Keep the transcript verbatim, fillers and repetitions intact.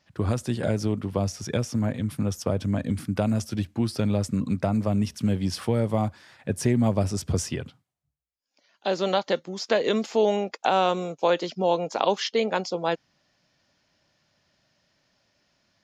Du hast dich also, du warst das erste Mal impfen, das zweite Mal impfen, dann hast du dich boostern lassen und dann war nichts mehr, wie es vorher war. Erzähl mal, was ist passiert? Also nach der Boosterimpfung ähm, wollte ich morgens aufstehen, ganz normal